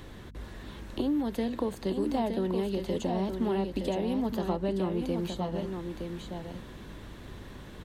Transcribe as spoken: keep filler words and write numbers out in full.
این مدل گفتگو در دنیای تجارت مربیگری متقابل نامیده می شود.